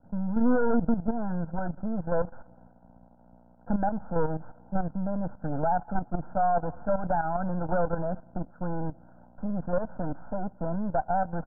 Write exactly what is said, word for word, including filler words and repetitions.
really begins where Jesus commences his ministry. Last week we saw the showdown in the wilderness between Jesus and Satan, the adversary.